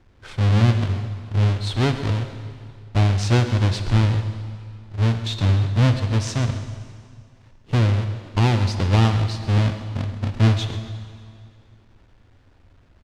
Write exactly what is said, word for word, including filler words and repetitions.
For moving more swiftly, by circuitous plan, reached on into the sun. Here, all was the wildest light and compassion.